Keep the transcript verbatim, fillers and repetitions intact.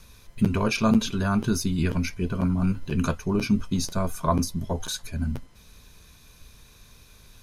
In Deutschland lernte sie ihren späteren Mann, den katholischen Priester Franz Brox, kennen.